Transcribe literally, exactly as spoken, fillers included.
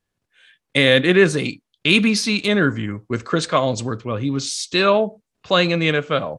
And it is a A B C interview with Chris Collinsworth while he was still playing in the N F L.